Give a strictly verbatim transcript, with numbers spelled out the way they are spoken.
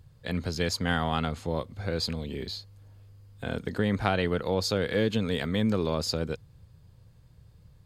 and possess marijuana for personal use. Uh, the Green Party would also urgently amend the law so that